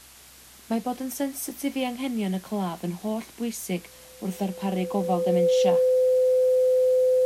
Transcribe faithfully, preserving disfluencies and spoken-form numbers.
Mae bod yn sensitif i anghenion y claf yn hollbwysig wrth ddarparu gofal dementia.